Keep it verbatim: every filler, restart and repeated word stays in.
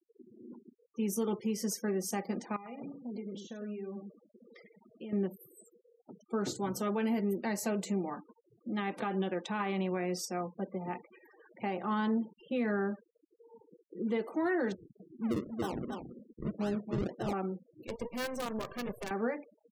these little pieces for the second tie. I didn't show you in the first one, so I went ahead and I sewed two more. Now I've got another tie anyways, so what the heck. Okay, on here, the corners, um, it depends on what kind of fabric